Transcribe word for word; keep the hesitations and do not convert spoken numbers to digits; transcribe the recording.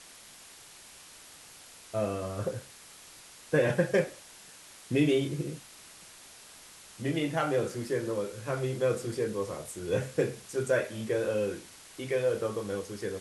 呃，对啊，明明明明他没有出现那么，他明没有出现多少次了就在一跟二，一跟二都都没有出现。